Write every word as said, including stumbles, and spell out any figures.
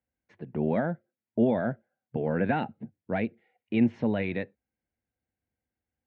the door, or board it up, right? Insulate it.